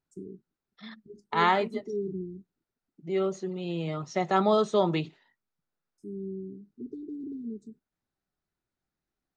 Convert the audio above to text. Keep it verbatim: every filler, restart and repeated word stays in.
Sí, estoy Ay, casi Dios, terminando. Dios mío. O sea, está en modo zombie. Sí, ¿y tú en qué trabajas, Nacho?